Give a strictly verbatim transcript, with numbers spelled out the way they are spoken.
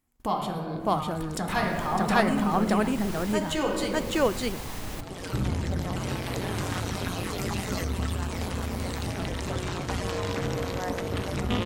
不好笑的，不好笑的，讲太远，好，讲太远，好，我们讲回第一谈，讲回第一谈。那究竟，那究竟，